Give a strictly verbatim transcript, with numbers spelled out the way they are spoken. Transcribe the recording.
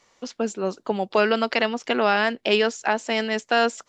pues los, como pueblo no queremos que lo hagan, ellos hacen estas